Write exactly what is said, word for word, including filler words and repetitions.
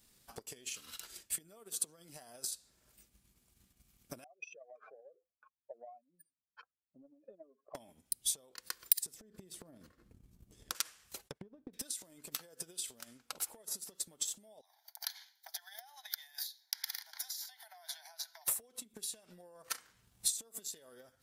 application. If you notice, the ring has an outer shell, I call it, a lining, and then an inner cone. So it's a three-piece ring. If you look at this ring compared to this ring, of course this looks much smaller. But the reality is that this synchronizer has about fourteen percent more surface area